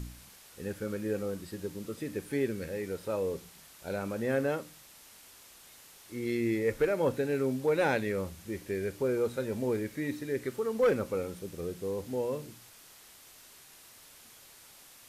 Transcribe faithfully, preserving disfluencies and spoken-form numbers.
en F M Líder noventa y siete punto siete, firmes ahí los sábados a la mañana. Y esperamos tener un buen año, ¿viste? Después de dos años muy difíciles, que fueron buenos para nosotros de todos modos.